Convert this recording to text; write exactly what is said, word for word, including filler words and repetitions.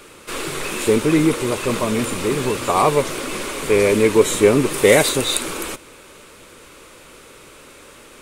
Sempre ia para os acampamentos dele, voltava, é, negociando peças.